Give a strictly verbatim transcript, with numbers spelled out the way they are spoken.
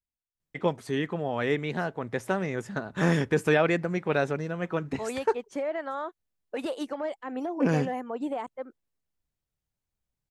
Y como- sí, como, eh, mija, contéstame, o sea, te estoy abriendo mi corazón y no me Oye, contesta. qué chévere, ¿no? Oye, y como a mí los, eh, los emojis de Aster